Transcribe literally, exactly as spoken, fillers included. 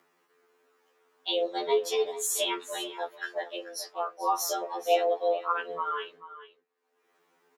A limited sampling of clippings are also available online.